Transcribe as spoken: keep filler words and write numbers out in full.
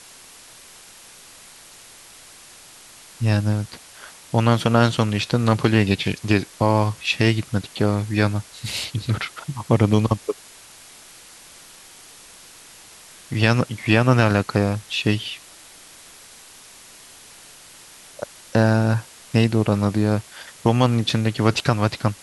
Yani evet. Ondan sonra en sonunda işte Napoli'ye geçeceğiz. Aa şeye gitmedik ya Viyana. Dur. Arada onu atladım. Viyana, Viyana ne alaka ya? Şey eee, neydi oranın adı ya? Roma'nın içindeki Vatikan Vatikan.